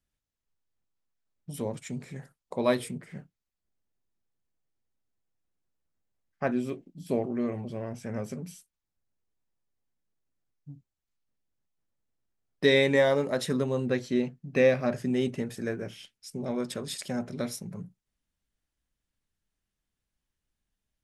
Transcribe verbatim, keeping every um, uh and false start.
Zor çünkü. Kolay çünkü. Hadi zo- zorluyorum o zaman. Sen hazır mısın? D N A'nın açılımındaki D harfi neyi temsil eder? Sınavda çalışırken hatırlarsın bunu.